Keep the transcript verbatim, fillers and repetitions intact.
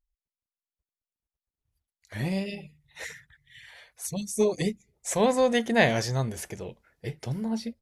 ええ想像、え想像できない味なんですけど。え、どんな味？